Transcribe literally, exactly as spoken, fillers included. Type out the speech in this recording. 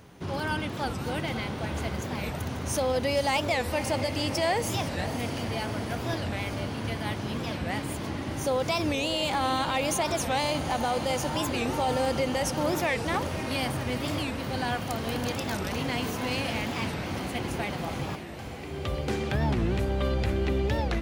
Overall, it was good and I am quite satisfied. So, do you like the efforts of the teachers? Yes, definitely. They are wonderful and the teachers are doing their best. So, tell me, uh, are you satisfied about the S O Ps being followed in the schools right now? Yes, amazingly. People are following it in a very nice way and I am satisfied about it.